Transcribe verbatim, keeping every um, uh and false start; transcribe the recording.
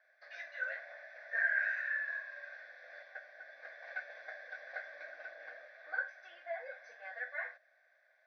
Look, Steven, together breath.